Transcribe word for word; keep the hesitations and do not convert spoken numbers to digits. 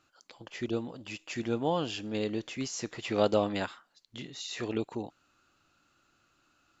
Donc tu le, du- tu le manges, mais le twist, c'est que tu vas dormir du- sur le coup.